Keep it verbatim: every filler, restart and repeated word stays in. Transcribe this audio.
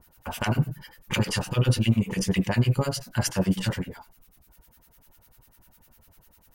Azad rechazó los límites británicos hasta dicho río.